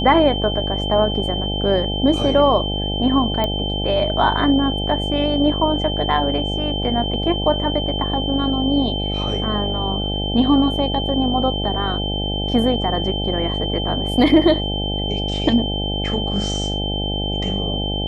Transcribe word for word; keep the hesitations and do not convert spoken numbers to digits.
ダイエットとかしたわけじゃなく、むしろ日本帰ってきて、はい、わあ懐かしい日本食だ嬉しいってなって結構食べてたはずなのに、はい、あの日本の生活に戻ったら気づいたらじゅっキロ痩せてたんですね。え結局でも